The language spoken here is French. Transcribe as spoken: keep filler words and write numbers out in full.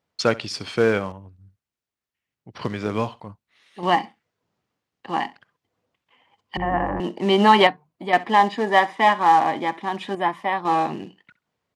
Ça qui se fait, heu, aux premiers abords, quoi. Ouais, ouais. Hem, mais non, il y a il y a plein de choses à faire, heu, il y a plein de choses à faire, hem